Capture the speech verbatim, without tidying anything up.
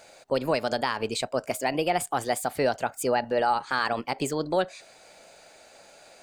hogy Vojvoda Dávid is a podcast vendége lesz, az lesz a fő attrakció ebből a három epizódból.